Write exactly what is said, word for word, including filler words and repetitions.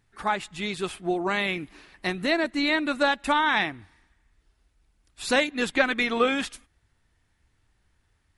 Christ Jesus will reign. And then at the end of that time, Satan is going to be loosed